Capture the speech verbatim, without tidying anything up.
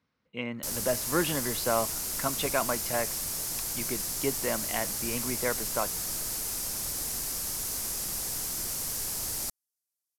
in the best version of yourself, come check out my texts. You could get them at the angry therapist dot com.